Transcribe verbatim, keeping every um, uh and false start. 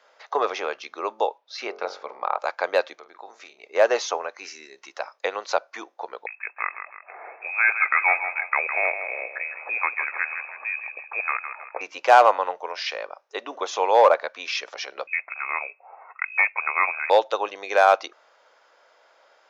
Come faceva Gigalobot, si è trasformata, ha cambiato i propri confini e adesso ha una crisi di identità e non sa più come compiere. Criticava ma non conosceva e dunque solo ora capisce facendo a volta con gli immigrati.